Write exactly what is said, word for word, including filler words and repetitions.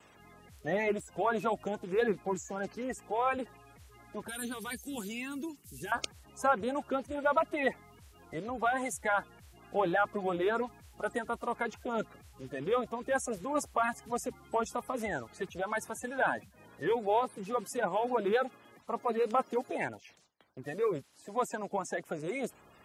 né? Ele escolhe já o canto dele, ele posiciona aqui, escolhe. E o cara já vai correndo, já sabendo o canto que ele vai bater. Ele não vai arriscar olhar para o goleiro para tentar trocar de canto, entendeu? Então tem essas duas partes que você pode estar fazendo, se você tiver mais facilidade. Eu gosto de observar o goleiro para poder bater o pênalti, entendeu? E se você não consegue fazer isso,